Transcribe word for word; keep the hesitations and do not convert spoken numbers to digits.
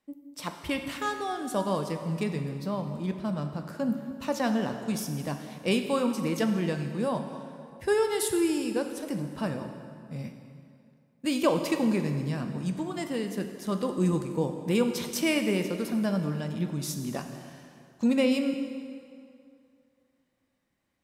자필 탄원서가 어제 공개되면서 뭐 일파만파 큰 파장을 낳고 있습니다. 에이 사 용지 네 장 분량이고요. 표현의 수위가 상당히 높아요. 예. 근데 이게 어떻게 공개됐느냐? 뭐 이 부분에 대해서도 의혹이고 내용 자체에 대해서도 상당한 논란이 일고 있습니다. 국민의힘